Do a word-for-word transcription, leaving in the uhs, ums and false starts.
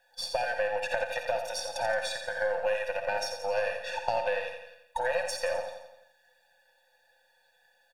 Spider-Man, which kind of kicked off this entire superhero wave in a massive way on a grand scale.